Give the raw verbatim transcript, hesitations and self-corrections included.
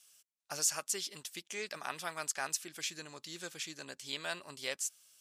Also es hat sich entwickelt, am Anfang waren es ganz viele verschiedene Motive, verschiedene Themen und jetzt